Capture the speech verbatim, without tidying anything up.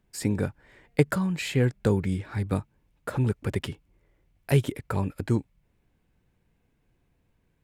ꯁꯤꯡꯒ account share ꯇꯧꯔꯤ ꯍꯥꯏꯕ ꯈꯪꯂꯛꯄꯗꯒꯤ ꯑꯩꯒꯤ ꯑꯦꯀꯥꯎꯟꯠ ꯑꯗꯨ